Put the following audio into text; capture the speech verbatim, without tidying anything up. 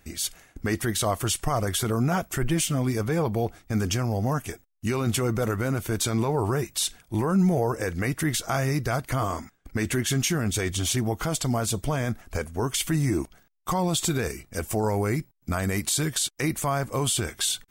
Matrix offers products that are not traditionally available in the general market. You'll enjoy better benefits and lower rates. Learn more at matrix I A dot com. Matrix Insurance Agency will customize a plan that works for you. Call us today at four oh eight, nine eight six, eight five oh six.